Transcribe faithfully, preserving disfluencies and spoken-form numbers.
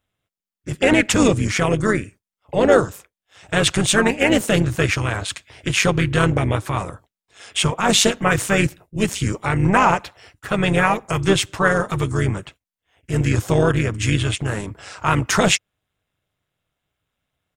If any two of you shall agree on earth as concerning anything that they shall ask, it shall be done by my Father. So I set my faith with you. I'm not coming out of this prayer of agreement in the authority of Jesus' name. I'm trusting